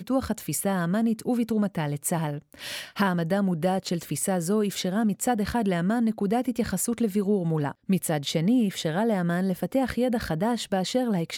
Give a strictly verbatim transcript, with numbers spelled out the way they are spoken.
פיתוח התפיסה האמנית ובתרומתה לצה"ל. העמדה מודעת של תפיסה זו אפשרה מצד אחד לאמן נקודת התייחסות לבירור מולה. מצד שני, אפשרה לאמן לפתח ידע חדש באשר להקשר